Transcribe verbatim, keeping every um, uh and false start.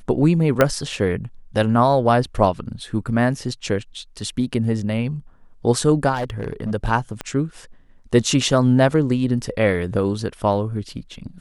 But we may rest assured that an all-wise Providence, who commands his church to speak in his name, will so guide her in the path of truth that she shall never lead into error those that follow her teaching.